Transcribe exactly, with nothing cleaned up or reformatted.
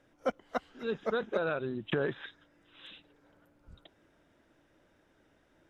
Didn't expect that out of you, Chase.